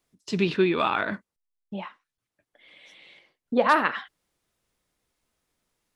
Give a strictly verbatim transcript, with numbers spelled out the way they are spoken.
to be who you are. Yeah. Yeah.